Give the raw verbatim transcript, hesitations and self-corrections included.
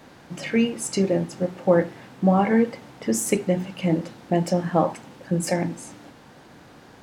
Three students report moderate to significant mental health concerns.